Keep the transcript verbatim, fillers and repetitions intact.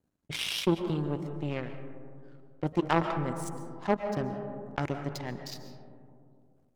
shaking with fear, but the alchemist helped him out of the tent.